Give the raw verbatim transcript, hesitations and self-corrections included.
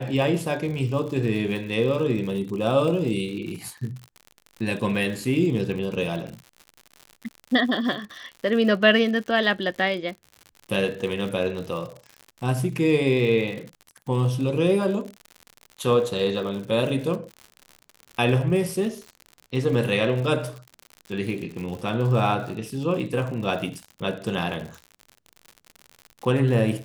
Y ahí saqué mis dotes de vendedor y de manipulador y la convencí y me lo terminó regalando. Terminó perdiendo toda la plata ella. Per- terminó perdiendo todo. Así que, cuando se lo regalo, chocha ella con el perrito, a los meses, ella me regaló un gato. Yo le dije que, que me gustaban los gatos, y qué sé yo, y trajo un gatito, un gatito naranja. ¿Cuál es la